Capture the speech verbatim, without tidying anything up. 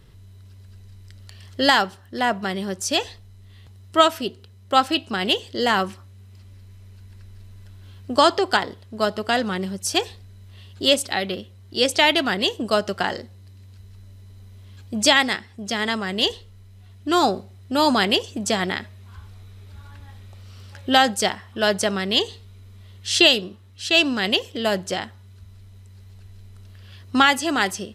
লাভ লাভ মানে হচ্ছে profit profit মানে লাভ গতকাল গতকাল মানে হচ্ছে ইয়েস্টারডে ইয়েস্টারডে মানে গতকাল জানা জানা মানে নো নো মানে জানা লজ্জা লজ্জা মানে শেম শেম মানে লজ্জা মাঝে মাঝে